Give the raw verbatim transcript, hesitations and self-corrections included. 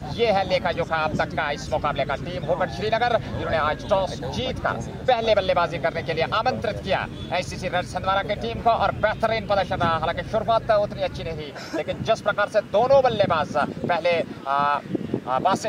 ये है लेखा जोखा अब तक का इस मुकाबले का। टीम होकर श्रीनगर, जिन्होंने आज टॉस जीतकर पहले बल्लेबाजी करने के लिए आमंत्रित किया आईसीसी रेड हंदवाड़ा की टीम को और बेहतरीन प्रदर्शन रहा। हालांकि शुरुआत उतनी अच्छी नहीं, लेकिन जिस प्रकार से दोनों बल्लेबाज पहले आ, आ,